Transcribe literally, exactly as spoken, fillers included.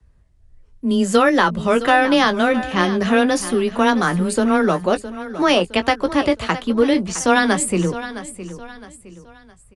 নিজৰ লাভৰ কাৰণে আনৰ ধ্যান ধাৰণা চুৰি কৰা মানুহজনৰ লগত মই একেটা কোঠাতে থাকিবলৈ বিচৰা নাছিলো।